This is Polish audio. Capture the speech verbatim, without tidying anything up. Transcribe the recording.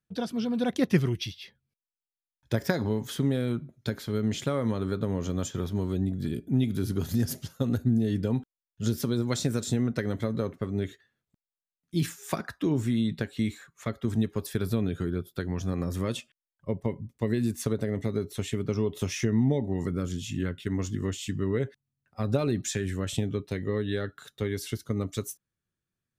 Teraz możemy do rakiety wrócić. Tak, tak, bo w sumie tak sobie myślałem, ale wiadomo, że nasze rozmowy nigdy, nigdy zgodnie z planem nie idą, że sobie właśnie zaczniemy tak naprawdę od pewnych i faktów, i takich faktów niepotwierdzonych, o ile to tak można nazwać, Opo- powiedzieć sobie tak naprawdę, co się wydarzyło, co się mogło wydarzyć i jakie możliwości były, a dalej przejść właśnie do tego, jak to jest wszystko na przedstawienie.